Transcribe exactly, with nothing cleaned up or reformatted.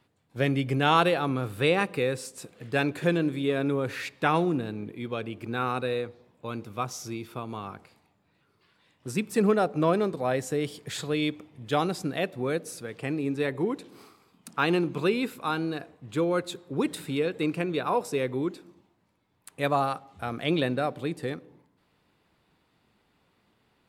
Wenn die Gnade am Werk ist, dann können wir nur staunen über die Gnade und was sie vermag. siebzehnhundertneununddreißig schrieb Jonathan Edwards, wir kennen ihn sehr gut, einen Brief an George Whitefield, den kennen wir auch sehr gut. Er war ähm, Engländer, Brite.